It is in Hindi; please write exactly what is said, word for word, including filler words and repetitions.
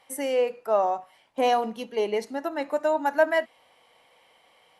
से एक अ, है उनकी प्लेलिस्ट में, तो मेरे को तो मतलब मैं